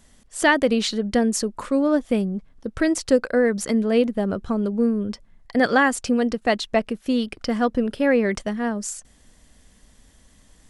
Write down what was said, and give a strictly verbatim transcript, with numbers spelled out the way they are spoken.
Sad that he should have done so cruel a thing, the prince took herbs and laid them upon the wound, and at last he went to fetch Bécafigue to help him carry her to the house.